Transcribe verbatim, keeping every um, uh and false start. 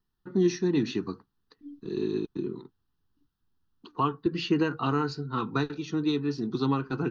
Önce şöyle bir şey bak. Ee, Farklı bir şeyler ararsın. Ha, belki şunu diyebilirsin. Bu zamana kadar